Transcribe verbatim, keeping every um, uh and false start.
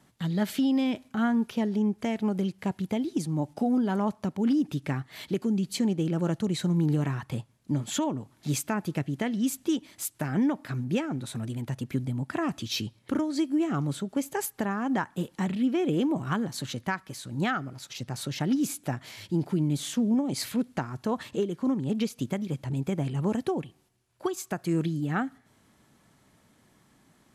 Alla fine, anche all'interno del capitalismo, con la lotta politica, le condizioni dei lavoratori sono migliorate. Non solo, gli stati capitalisti stanno cambiando, sono diventati più democratici. Proseguiamo su questa strada e arriveremo alla società che sogniamo, la società socialista, in cui nessuno è sfruttato e l'economia è gestita direttamente dai lavoratori. Questa teoria